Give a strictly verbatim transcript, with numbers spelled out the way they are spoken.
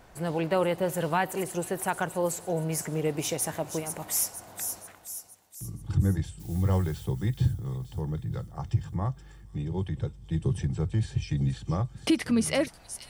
ზნებული და ორი ათას რვა წლის რუსეთ-საქართველოს ომის გმირების შესახებ გვიამბობს. ხმების უმრავლესობით თორმეტიდან ათი ხმა მიიღო ტიტო ცინცაძის შინისმა. თითქმის ერთ